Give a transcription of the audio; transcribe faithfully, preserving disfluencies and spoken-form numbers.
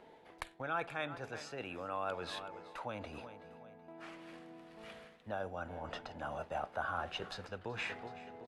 When I came to the city when I was twenty, no one wanted to know about the hardships of the bush.